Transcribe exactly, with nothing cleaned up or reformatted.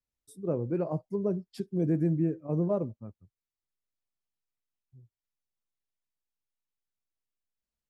ama böyle aklımdan hiç çıkmıyor dediğin bir anı var mı kanka?